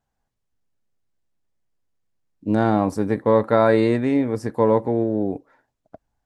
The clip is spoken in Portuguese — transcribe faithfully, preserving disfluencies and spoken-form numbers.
Não, você tem que colocar ele, você coloca o,